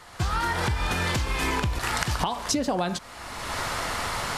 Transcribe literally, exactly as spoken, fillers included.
好，介绍完。